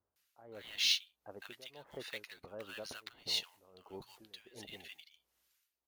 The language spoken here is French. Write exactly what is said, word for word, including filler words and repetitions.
Hayashi avait également fait quelques brèves apparitions dans le groupe Infinity.